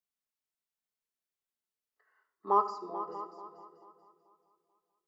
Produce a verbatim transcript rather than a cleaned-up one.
Макс Моден.